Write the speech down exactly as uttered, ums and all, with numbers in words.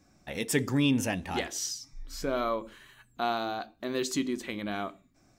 It's a green Zentai. Yes. So, uh, and there's two dudes hanging out.